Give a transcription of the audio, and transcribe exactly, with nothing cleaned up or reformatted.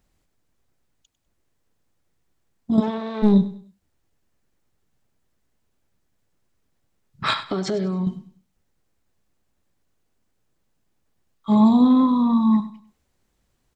어, 맞아요. 아,